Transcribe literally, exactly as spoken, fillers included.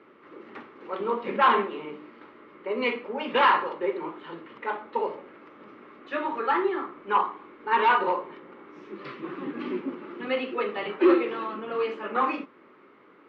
Pues no te bañes. Ten cuidado de no salpicar todo. ¿Yo mojo el baño? No, Maradona. No me di cuenta, les juro que no, no lo voy a hacer más. No vi.